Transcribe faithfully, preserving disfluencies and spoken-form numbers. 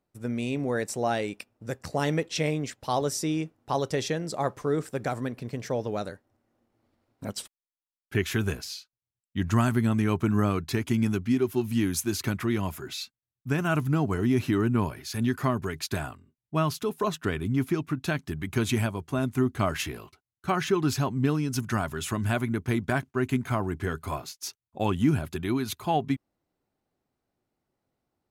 the meme where it's like the climate change policy politicians are proof the government can control the weather. That's picture this. You're driving on the open road, taking in the beautiful views this country offers. Then out of nowhere, you hear a noise and your car breaks down. While still frustrating, you feel protected because you have a plan through CarShield. CarShield has helped millions of drivers from having to pay back-breaking car repair costs. All you have to do is call... Be-